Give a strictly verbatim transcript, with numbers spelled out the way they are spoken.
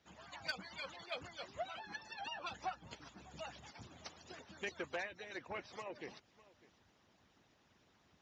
Picked a bad day to quit smoking.